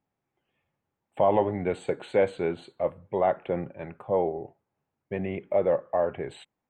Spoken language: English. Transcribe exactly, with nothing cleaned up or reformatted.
Following the successes of Blackton and Cole, many other artists